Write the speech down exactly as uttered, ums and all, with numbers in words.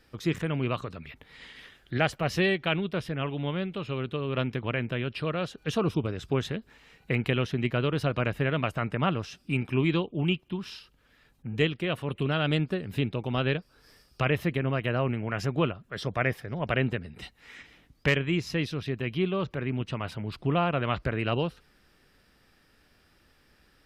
Oxígeno muy bajo también. Las pasé canutas en algún momento, sobre todo durante cuarenta y ocho horas, eso lo supe después, ¿eh? En que los indicadores al parecer eran bastante malos, incluido un ictus del que afortunadamente, en fin, toco madera, parece que no me ha quedado ninguna secuela, eso parece, ¿no? Aparentemente. Perdí seis o siete kilos, perdí mucha masa muscular, además perdí la voz.